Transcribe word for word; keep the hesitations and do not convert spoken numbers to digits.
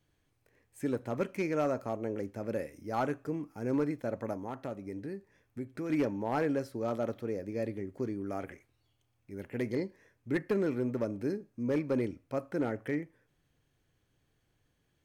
சில தவிர்க்க இயலாத காரணங்களை தவிர யாருக்கும் அனுமதி தரப்பட மாட்டாது என்று விக்டோரியா மாநில சுகாதாரத்துறை அதிகாரிகள் கூறியுள்ளார்கள். இதற்கிடையில் பிரிட்டனில் இருந்து வந்து மெல்பர்னில் பத்து நாட்கள்